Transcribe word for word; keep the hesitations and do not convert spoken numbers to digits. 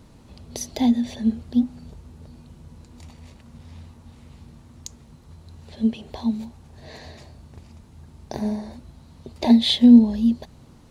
自带的粉饼，粉饼泡沫。呃，但是我一般